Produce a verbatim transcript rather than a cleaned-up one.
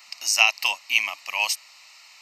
Zato ima prostor